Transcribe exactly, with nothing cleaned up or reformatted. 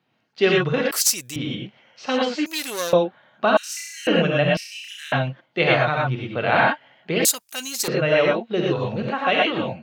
जोबोद खुसिदि सावस्रि मिरुआव बा मोनदांथि गोनां देहा फाहामगिरिफोरा बे सप्तानि जोबनायाव लोगो हमनो थाखाय दं।